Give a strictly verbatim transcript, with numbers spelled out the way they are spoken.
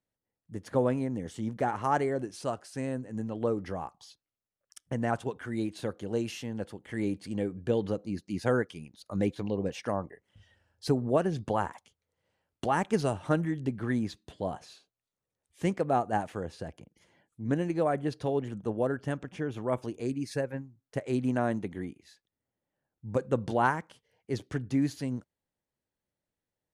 that's going in there. So you've got hot air that sucks in, and then the low drops. And that's what creates circulation. That's what creates, you know, builds up these, these hurricanes or makes them a little bit stronger. So what is black? Black is one hundred degrees plus. Think about that for a second. A minute ago, I just told you that the water temperatures are roughly eighty-seven to eighty-nine degrees. But the black is producing